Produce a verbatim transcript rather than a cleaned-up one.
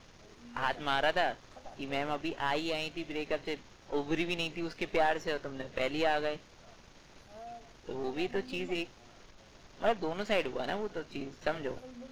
हाथ मारा था कि मैम अभी आई आई थी ब्रेकअप से, उभरी भी नहीं थी उसके प्यार से और तुमने पहले आ गए। तो वो भी तो चीज एक मतलब दोनों साइड हुआ ना वो तो चीज, समझो।